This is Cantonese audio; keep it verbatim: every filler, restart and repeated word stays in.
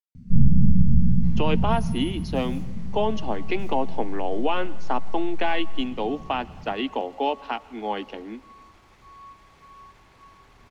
在巴士上，剛才經過銅鑼灣霎東街，見到發仔哥哥拍外景。